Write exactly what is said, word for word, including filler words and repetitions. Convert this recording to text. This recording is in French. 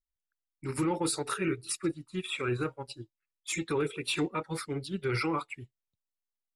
Nous voulons recentrer le dispositif sur les apprentis, suite aux réflexions approfondies de Jean Arthuis.